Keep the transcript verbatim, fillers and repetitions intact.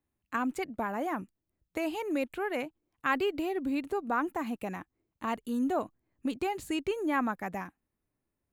ᱟᱢ ᱪᱮᱫ ᱵᱟᱰᱟᱭᱟᱢ, ᱛᱮᱦᱮᱧ ᱢᱮᱴᱨᱳ ᱨᱮ ᱟᱹᱰᱤ ᱰᱷᱮᱨ ᱵᱷᱤᱲ ᱫᱚ ᱵᱟᱝ ᱛᱟᱦᱮᱸ ᱠᱟᱱᱟ ᱟᱨ ᱤᱧ ᱫᱚ ᱢᱤᱫᱴᱟᱝ ᱥᱤᱴᱤᱧ ᱧᱟᱢ ᱟᱠᱟᱫᱟ ᱾